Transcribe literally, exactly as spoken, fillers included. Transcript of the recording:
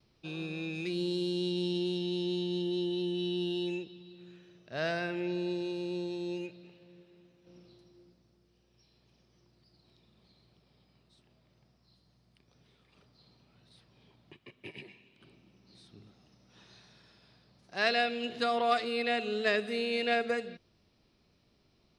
آمين. ألم تر إلى الذين بدلوا